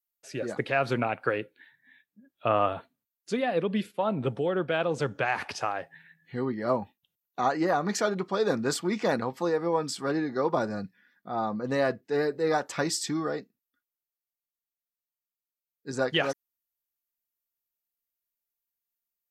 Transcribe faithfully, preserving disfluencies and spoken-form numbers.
yes, yeah. The Cavs are not great. Uh, so yeah, it'll be fun. The border battles are back, Ty. Here we go. Uh, yeah, I'm excited to play them this weekend. Hopefully everyone's ready to go by then. Um, and they had they they got Tice too, right? Is that yeah. correct?